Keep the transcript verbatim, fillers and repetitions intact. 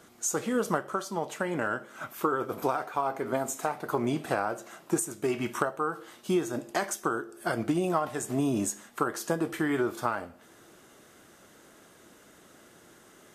So here's my personal trainer for the Blackhawk Advanced Tactical Knee Pads. This is Baby Prepper. He is an expert on being on his knees for an extended period of time.